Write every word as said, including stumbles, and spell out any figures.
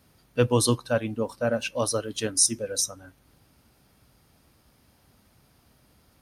به بزرگترین دخترش آزار جنسی برساند.